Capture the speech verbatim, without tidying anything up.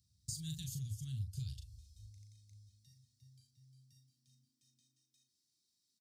This method for the final cut.